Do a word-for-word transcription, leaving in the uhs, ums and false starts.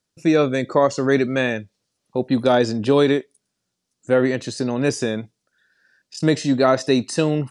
of the incarcerated man. Hope you guys enjoyed it. Very interesting on this end. Just make sure you guys stay tuned